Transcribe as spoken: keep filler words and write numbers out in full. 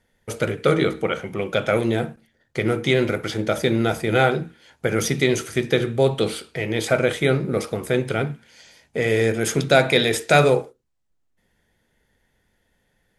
Los territorios, por ejemplo en Cataluña, que no tienen representación nacional, pero sí tienen suficientes votos en esa región, los concentran. Eh, resulta que el Estado